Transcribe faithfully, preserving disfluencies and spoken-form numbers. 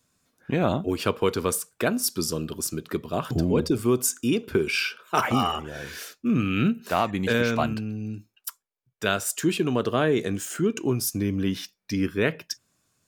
Ja. Oh, ich habe heute was ganz Besonderes mitgebracht. Oh. Heute wird's episch. Haha. hm. Da bin ich ähm, gespannt. Das Türchen Nummer drei entführt uns nämlich direkt